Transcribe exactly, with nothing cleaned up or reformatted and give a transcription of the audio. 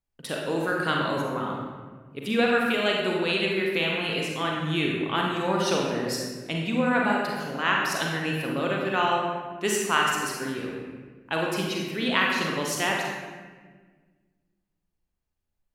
to overcome overwhelm. If you ever feel like the weight of your family is on you, on your shoulders, and you are about to collapse underneath the load of it all, this class is for you. I will teach you three actionable steps